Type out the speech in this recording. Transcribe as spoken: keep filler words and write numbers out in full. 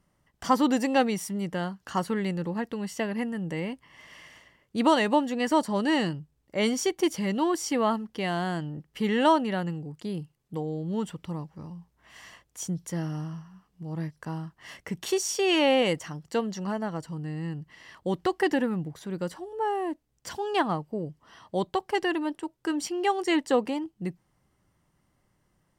다소 늦은 감이 있습니다. 가솔린으로 활동을 시작을 했는데 이번 앨범 중에서 저는 엔시티 제노 씨와 함께한 빌런이라는 곡이 너무 좋더라고요. 진짜 뭐랄까 그 키씨의 장점 중 하나가 저는 어떻게 들으면 목소리가 정말 청량하고 어떻게 들으면 조금 신경질적인 느...